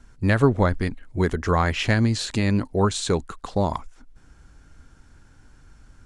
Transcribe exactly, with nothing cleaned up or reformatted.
Never wipe it with a dry chamois skin or silk cloth.